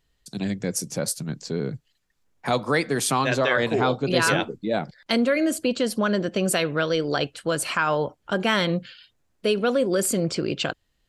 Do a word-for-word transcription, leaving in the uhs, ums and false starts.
And I think that's a testament to how great their songs are and cool. how good yeah. they sounded. Yeah. And during the speeches, one of the things I really liked was how, again, they really listened to each other.